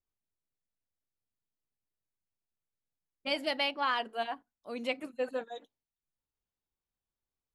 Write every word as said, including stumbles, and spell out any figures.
Bez bebek vardı. Oyuncak kız bez bebek.